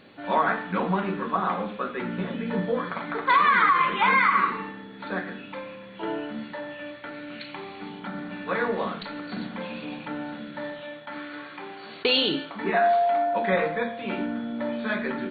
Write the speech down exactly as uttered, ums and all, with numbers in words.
All right, no money for vowels, but they can be important. Yeah! Second. Player one. B. Yes. Okay, fifteen seconds.